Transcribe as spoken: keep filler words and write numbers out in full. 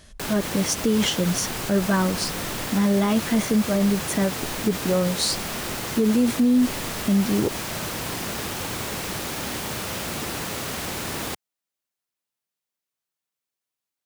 protestations, or vows. My life has entwined itself with yours. You leave me, and you